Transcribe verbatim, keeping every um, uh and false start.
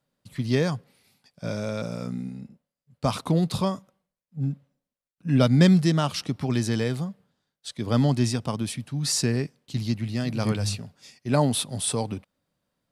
particulière. Euh, par contre, la même démarche que pour les élèves, ce que vraiment on désire par-dessus tout, c'est qu'il y ait du lien et de la relation. Et là, on, on sort de